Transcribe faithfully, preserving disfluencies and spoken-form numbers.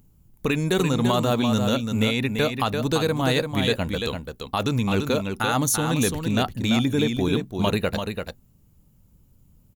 Printer നിർമ്മാതാവിൽ നിന്ന് നേരിട്ട് അത്ഭുതകരമായ വില കണ്ടെത്തും. അത് നിങ്ങൾക്ക് ആമസോണിൽ ലഭിക്കുന്ന ഡീലുകളെ പോലും മറികടക്കും.